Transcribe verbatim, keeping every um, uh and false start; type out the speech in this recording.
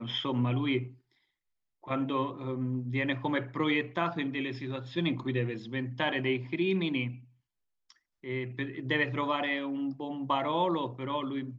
insomma, lui quando um, viene come proiettato in delle situazioni in cui deve sventare dei crimini e per, deve trovare un bombarolo, però lui